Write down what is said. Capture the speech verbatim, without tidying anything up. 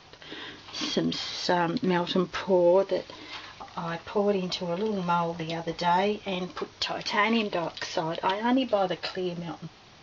some, some melt and pour that I poured into a little mould the other day and put titanium dioxide. I only buy the clear melt and